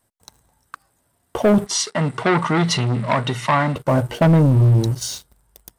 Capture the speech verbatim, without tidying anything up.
Ports and port routing are defined by plumbing rules.